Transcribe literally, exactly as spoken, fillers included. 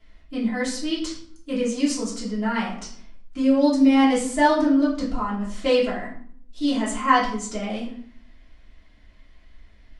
In her suite, it is useless to deny it. The old man is seldom looked upon with favor. He has had his day.